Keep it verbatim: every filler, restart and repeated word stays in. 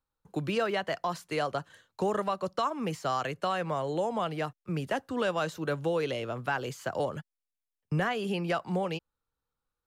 kun biojäte astialta, korvaako Tammisaari Thaimaan loman ja mitä tulevaisuuden voileivän välissä on. Näihin ja moni